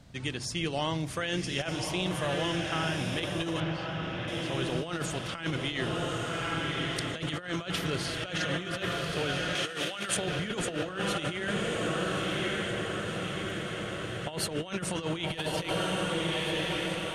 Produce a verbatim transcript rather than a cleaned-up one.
to get to see long friends that you haven't seen for a long time and make new ones. It's always a wonderful time of year. Thank you very much for the special music. It's always very wonderful, beautiful words to hear. Also wonderful that we get to take